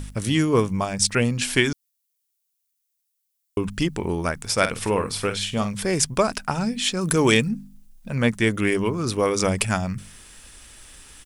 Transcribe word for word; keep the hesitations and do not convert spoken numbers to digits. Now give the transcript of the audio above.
A view of my strange phiz. Old people like the sight of Flora's fresh young face, but I shall go in and make the agreeable as well as I can.